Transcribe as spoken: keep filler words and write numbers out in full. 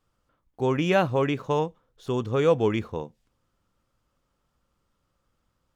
কৰিয়া হৰিষ, চৌধয় বৰিষ,